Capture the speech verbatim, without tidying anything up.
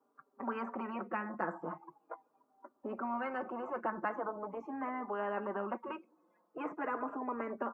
voy a escribir Camtasia. Y como ven, aquí dice Camtasia dos mil diecinueve, voy a darle doble clic y esperamos un momento